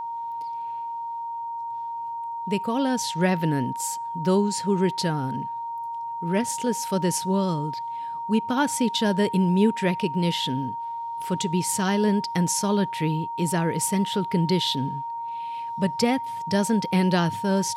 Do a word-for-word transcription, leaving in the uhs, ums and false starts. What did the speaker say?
They call us revenants, those who return. Restless for this world, we pass each other in mute recognition, for to be silent and solitary is our essential condition. But death doesn't end our thirst